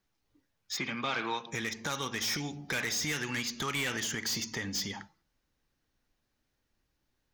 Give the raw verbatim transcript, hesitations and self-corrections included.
Sin embargo, el estado de Shu carecía de una historia de su existencia.